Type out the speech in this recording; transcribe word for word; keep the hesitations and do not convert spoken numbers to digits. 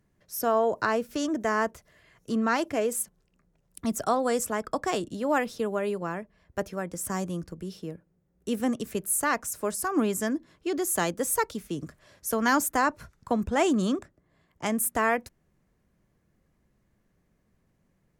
So I think that in my case, it's always like, okay, you are here where you are, but you are deciding to be here. Even if it sucks, for some reason, you decide the sucky thing. So now stop complaining and start